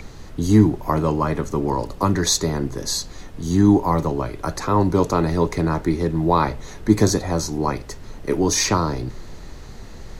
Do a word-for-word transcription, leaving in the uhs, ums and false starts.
You are the light of the world. Understand this. You are the light. A town built on a hill cannot be hidden. Why? Because it has light. It will shine.